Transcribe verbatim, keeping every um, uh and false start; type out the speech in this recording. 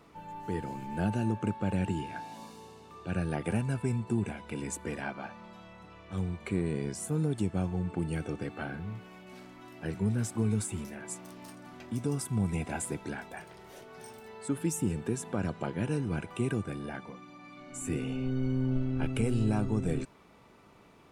pero nada lo prepararía para la gran aventura que le esperaba. Aunque solo llevaba un puñado de pan, algunas golosinas y dos monedas de plata, suficientes para pagar al barquero del lago. Sí, aquel lago del